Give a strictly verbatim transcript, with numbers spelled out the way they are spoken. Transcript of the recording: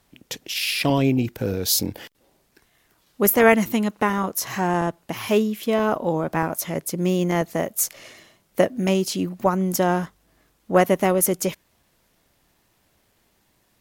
shiny person. Was there anything about her behaviour or about her demeanour that that made you wonder whether there was a difference?